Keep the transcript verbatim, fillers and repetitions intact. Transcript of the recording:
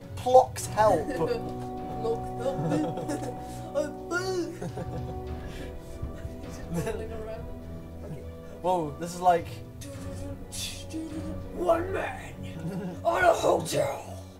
Plox help. Whoa, this is like one man on a hotel.